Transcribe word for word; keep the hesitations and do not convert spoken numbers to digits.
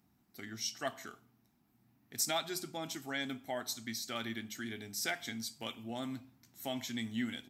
So your structure. It's not just a bunch of random parts to be studied and treated in sections, but one functioning unit.